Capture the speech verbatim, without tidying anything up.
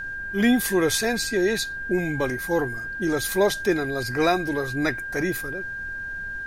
La inflorescència és umbel·liforme i les flors tenen les glàndules nectaríferes.